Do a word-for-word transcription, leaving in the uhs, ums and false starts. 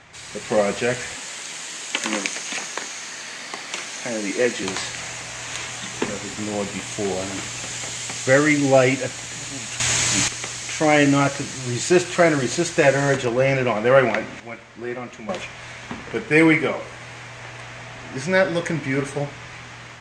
the project. You know, kind of the edges that I've ignored before. And very light. Trying not to resist, trying to resist that urge of laying it on. There I went, went laid on too much. But there we go. Isn't that looking beautiful?